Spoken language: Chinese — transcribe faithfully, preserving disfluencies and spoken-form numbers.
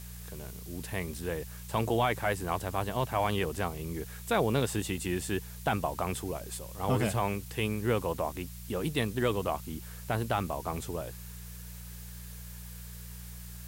可能 Wu-Tang 之类的，从国外开始，然后才发现哦，台湾也有这样的音乐。在我那个时期，其实是蛋堡刚出来的时候，然后我是从听热狗大鸡，有一点热狗大鸡，但是蛋堡刚出来的。